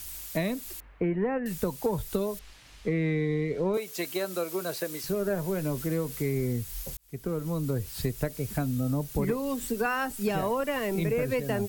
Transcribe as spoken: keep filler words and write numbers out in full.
¿eh? El alto costo. Eh, hoy chequeando algunas emisoras, bueno, creo que, que todo el mundo se está quejando, ¿no? Por luz, gas y o sea, ahora en breve también